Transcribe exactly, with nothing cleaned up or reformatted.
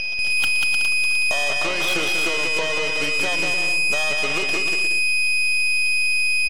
Our gracious God and Father, we come now to look at